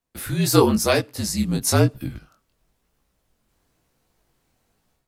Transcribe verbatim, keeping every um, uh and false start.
Füße und salbte sie mit Salböl.